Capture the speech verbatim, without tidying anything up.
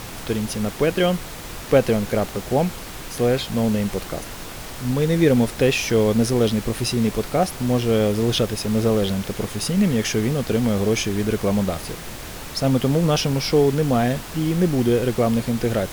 сторінці на Patreon, patreon крапка com слеш ноунеймподкаст. Ми не віримо в те, що незалежний професійний подкаст може залишатися незалежним та професійним, якщо він отримує гроші від рекламодавців. Саме тому в нашому шоу немає і не буде рекламних інтеграцій.